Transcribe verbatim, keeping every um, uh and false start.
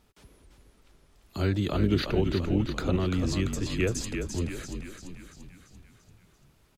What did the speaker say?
All die angestaute Wut kanalisiert sich jetzt und